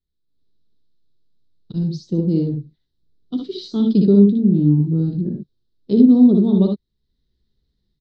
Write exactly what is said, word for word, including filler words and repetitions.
I'm still here. Afiş sanki gördün mü ya böyle? Emin olmadım ama bak